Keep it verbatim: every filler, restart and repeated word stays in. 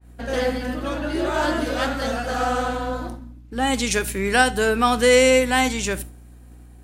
Lundi je fus la demander, lundi je